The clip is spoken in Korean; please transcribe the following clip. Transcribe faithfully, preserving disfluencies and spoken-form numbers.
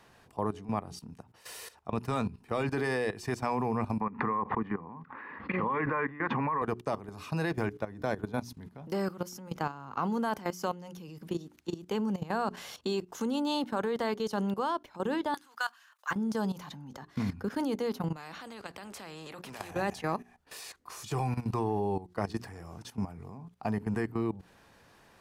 벌어지고 말았습니다. 아무튼 별들의 세상으로 오늘 한번 들어가 보죠. 네. 별 달기가 정말 어렵다. 그래서 하늘의 별 따기다 이러지 않습니까? 네, 그렇습니다. 아무나 달 수 없는 계급이기 때문에요. 이 군인이 별을 달기 전과 별을 단 후가 완전히 다릅니다. 음. 그 흔히들 정말 하늘과 땅 차이 이렇게 비유를 네. 하죠. 그 정도까지 돼요. 정말로. 아니 근데 그